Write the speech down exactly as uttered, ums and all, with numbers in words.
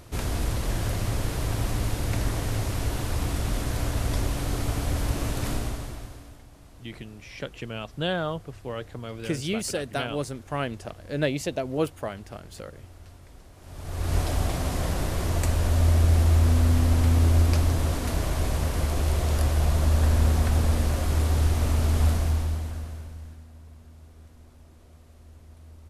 You can shut your mouth now before I come over there. Because you said that wasn't prime time. Uh, no, you said that was prime time. Sorry.